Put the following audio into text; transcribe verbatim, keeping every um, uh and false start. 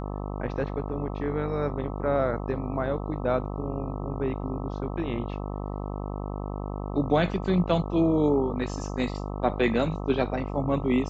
A estética automotiva ela vem para ter maior cuidado com o veículo do seu cliente. O bom é que tu, então, tu, nesses clientes que tu tá pegando, tu já tá informando isso